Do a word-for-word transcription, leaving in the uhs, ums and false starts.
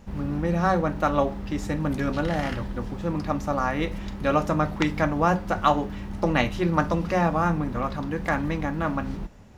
มึงไม่ได้วันจันทร์เราพรีเซนต์เหมือนเดิมนั่นแหละเดี๋ยวเดี๋ยวกูช่วยมึงทำสไลด์เดี๋ยวเราจะมาคุยกันว่าจะเอาตรงไหนที่มันต้องแก้บ้างมึงเดี๋ยวเราทำด้วยกันไม่งั้นน่ะมัน